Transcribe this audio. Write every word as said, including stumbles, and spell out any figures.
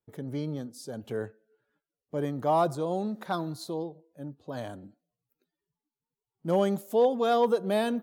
a convenience center, but in God's own counsel and plan. Knowing full well that man